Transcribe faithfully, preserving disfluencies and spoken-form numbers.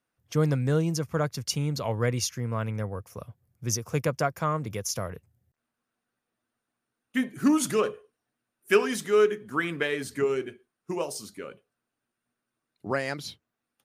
Join the millions of productive teams already streamlining their workflow. Visit ClickUp dot com to get started. Dude, who's good? Philly's good. Green Bay's good. Who else is good? Rams.